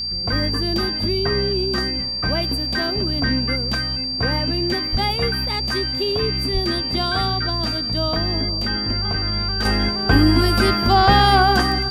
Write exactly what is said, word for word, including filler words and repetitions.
Lives in a dream, waits at the window, wearing the face that she keeps in a jar by the door. Who is it for?